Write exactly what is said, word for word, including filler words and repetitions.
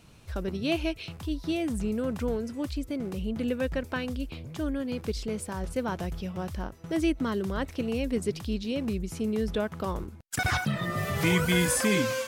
खबर ये है कि ये जीनो ड्रोन्स वो चीज़ें नहीं डिलीवर कर पाएंगी जो उन्होंने पिछले साल से वादा किया हुआ था। मज़ीद मालूमात के लिए विजिट कीजिए B B C news dot com. B B C